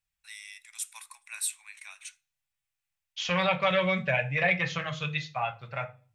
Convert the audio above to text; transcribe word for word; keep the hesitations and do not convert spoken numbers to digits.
di, di uno sport complesso come il calcio. Sono d'accordo con te, direi che sono soddisfatto. Tra